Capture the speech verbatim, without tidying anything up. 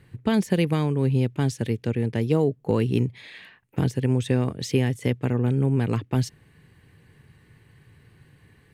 panssarivaunuihin ja panssaritorjuntajoukkoihin. Panssarimuseo sijaitsee Parolan Nummella. Pans-